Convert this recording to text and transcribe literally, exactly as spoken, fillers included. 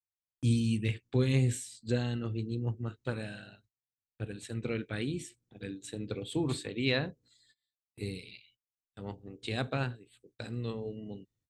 y después ya nos vinimos más para, para el centro del país, para el centro sur sería. Eh, estamos en Chiapas disfrutando un montón.